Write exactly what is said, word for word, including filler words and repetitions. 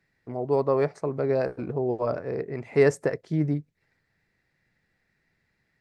الموضوع ده ويحصل بقى اللي هو آه، انحياز تأكيدي.